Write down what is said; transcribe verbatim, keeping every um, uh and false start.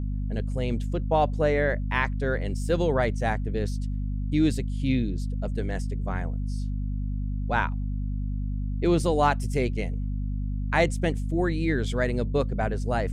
an acclaimed football player, actor, and civil rights activist, he was accused of domestic violence. Wow. It was a lot to take in. I had spent four years writing a book about his life,